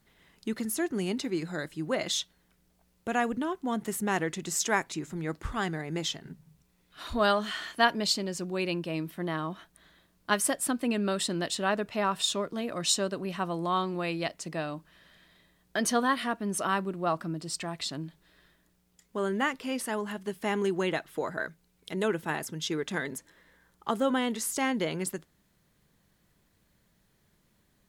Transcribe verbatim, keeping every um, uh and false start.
You can certainly interview her if you wish, but I would not want this matter to distract you from your primary mission. Well, that mission is a waiting game for now. I've set something in motion that should either pay off shortly or show that we have a long way yet to go. Until that happens, I would welcome a distraction. Well, in that case, I will have the family wait up for her and notify us when she returns. Although my understanding is that